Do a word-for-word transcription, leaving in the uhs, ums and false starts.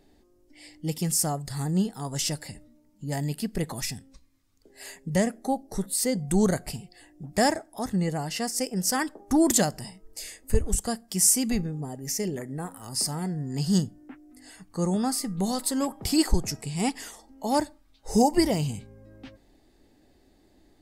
लेकिन सावधानी आवश्यक है, यानी कि प्रिकॉशन। डर को खुद से दूर रखें। डर और निराशा से इंसान टूट जाता है, फिर उसका किसी भी बीमारी से लड़ना आसान नहीं। कोरोना से बहुत से लोग ठीक हो चुके हैं और हो भी रहे हैं।